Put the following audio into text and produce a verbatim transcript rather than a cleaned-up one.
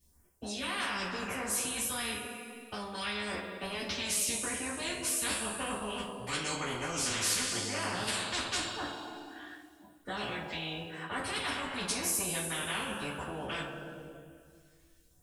Yeah, because he's like a lawyer and he's superhuman, so. But nobody knows that he's superhuman. Yeah. That would be. I kind of hope we do see him though. That would be cool. Uh,